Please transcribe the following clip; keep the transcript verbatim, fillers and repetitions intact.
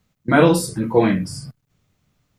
Medals and coins.